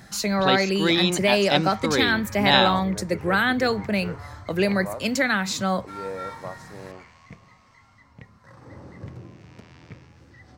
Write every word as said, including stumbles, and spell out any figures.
O'Reilly, and today I got the chance to head now. along to the grand opening of Limerick's International